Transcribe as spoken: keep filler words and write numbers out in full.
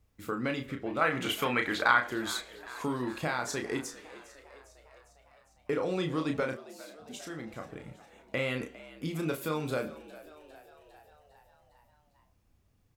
For many people, not even just filmmakers, actors, crew, cast, like it's it only really benefits the streaming company. And even the films that